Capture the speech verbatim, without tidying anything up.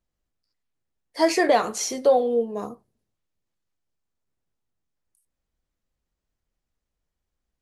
它是两栖动物吗？